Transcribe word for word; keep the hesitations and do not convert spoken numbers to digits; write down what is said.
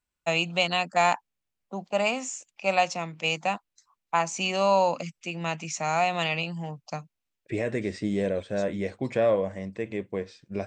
David, ven acá. ¿Tú crees que la champeta ha sido estigmatizada de manera injusta? Fíjate que sí, era, o sea, y he escuchado a gente que pues la